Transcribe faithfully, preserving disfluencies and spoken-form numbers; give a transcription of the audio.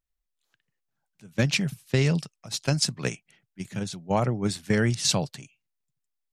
The venture failed ostensibly because the water was very salty.